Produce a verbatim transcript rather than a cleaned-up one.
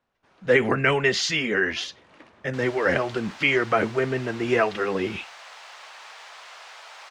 They were known as seers, and they were held in fear by women and the elderly.